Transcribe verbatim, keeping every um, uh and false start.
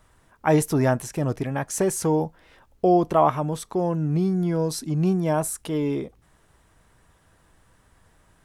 Hay estudiantes que no tienen acceso, o trabajamos con niños y niñas que